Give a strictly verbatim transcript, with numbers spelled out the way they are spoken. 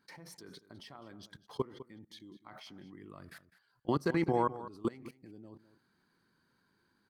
tested and challenged to put it into action in real life. I won't say any more. There's a link in the notes.